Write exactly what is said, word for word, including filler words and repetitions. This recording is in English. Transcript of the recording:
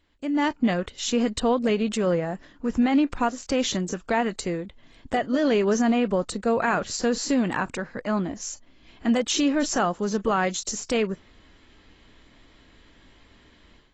In that note she had told Lady Julia, with many protestations of gratitude, that Lily was unable to go out so soon after her illness, and that she herself was obliged to stay with